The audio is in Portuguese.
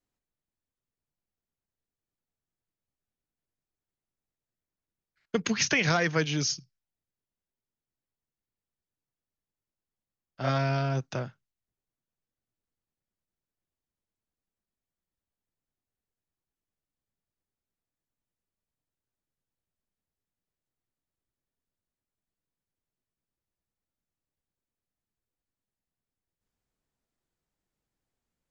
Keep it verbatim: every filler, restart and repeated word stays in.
Por que você tem raiva disso? Ah, tá.